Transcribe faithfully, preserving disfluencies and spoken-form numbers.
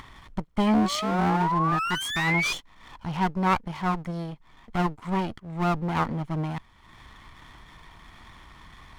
But then she murmured in muffled Spanish, I had not beheld thee, thou great world mountain of a man.